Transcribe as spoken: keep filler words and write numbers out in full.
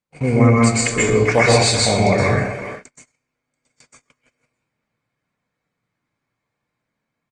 we want to process some water.